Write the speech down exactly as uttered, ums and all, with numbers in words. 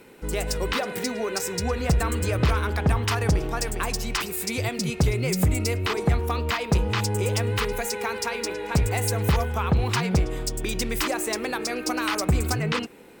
Yeah, Obiam Pliwo, Nasi Wonia Dam, dear Bra, and Kadam Parame, I G P, free M D K, ne, free Nepo, Yam Fan Kaime, A M King, Fessy can't time me, S M four, Pamon Highway, B D M F I A S, and men are men, Pana, Rabin, Fan and